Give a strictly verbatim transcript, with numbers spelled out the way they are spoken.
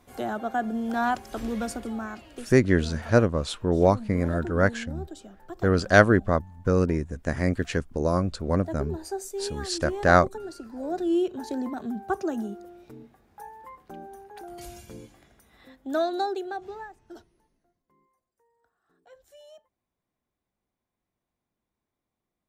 Kaya apakah benar tetap berubah satu martis? Figures ahead of us were walking in our direction. There was every probability that the handkerchief belonged to one of them, so we stepped out. Masih Glory, masih lima empat lagi. nol nol lima belas.